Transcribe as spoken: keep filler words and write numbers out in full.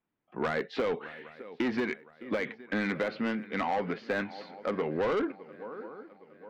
right? So is it like an investment in all the sense of the word?